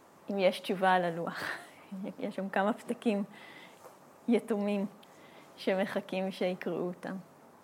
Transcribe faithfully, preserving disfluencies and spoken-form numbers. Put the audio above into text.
אם יש תשובה על הלוח. יש שם כמה פתקים יתומים שמחכים שיקראו אותם.